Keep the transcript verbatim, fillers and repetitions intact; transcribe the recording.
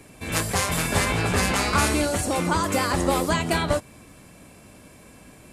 Our mules will apologize for lack of a